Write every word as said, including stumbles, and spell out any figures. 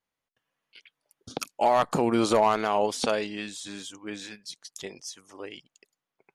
Oracle designer also uses wizards extensively.